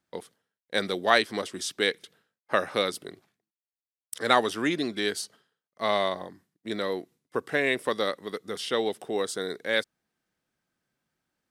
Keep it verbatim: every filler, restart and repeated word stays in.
and the wife must respect her husband. And I was reading this, um, you know, preparing for the, for the the show, of course, and as